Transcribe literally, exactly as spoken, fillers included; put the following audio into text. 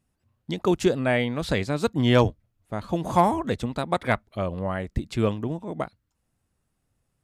Những câu chuyện này nó xảy ra rất nhiều và không khó để chúng ta bắt gặp ở ngoài thị trường, đúng không các bạn?